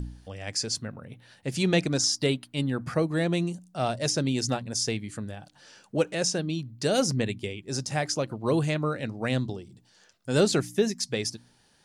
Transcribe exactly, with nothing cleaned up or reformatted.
access memory. If you make a mistake in your programming, uh, S M E is not going to save you from that. What S M E does mitigate is attacks like Rowhammer and Rambleed. Now, those are physics-based